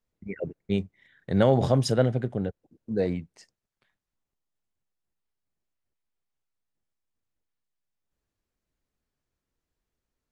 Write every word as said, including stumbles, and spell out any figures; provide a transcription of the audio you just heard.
ايه. انما ابو خمسه ده انا فاكر كنا في العيد.